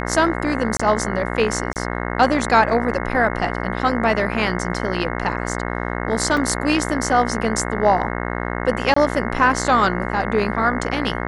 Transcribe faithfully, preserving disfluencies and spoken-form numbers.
Some threw themselves in their faces, others got over the parapet and hung by their hands until he had passed, while some squeezed themselves against the wall, but the elephant passed on without doing harm to any.